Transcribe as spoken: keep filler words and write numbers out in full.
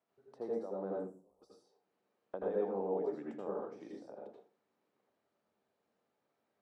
takes them and, and they don't always return, she said.